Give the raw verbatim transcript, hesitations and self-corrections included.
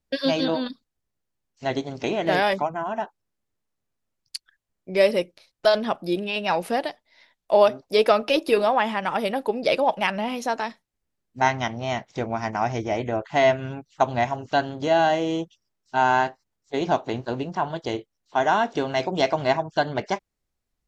Ừ, ừ, Ngay ừ, luôn. ừ. Nào chị nhìn kỹ lại Trời đi, ơi, có nó đó. ghê thiệt. Tên học viện nghe ngầu phết á. Ủa, Ừ. vậy còn cái trường ở ngoài Hà Nội thì nó cũng dạy có một ngành hả hay sao ta? Ba ngành nha, trường ngoài Hà Nội thì dạy được thêm công nghệ thông tin với à, kỹ thuật điện tử viễn thông đó chị. Hồi đó trường này cũng dạy công nghệ thông tin mà chắc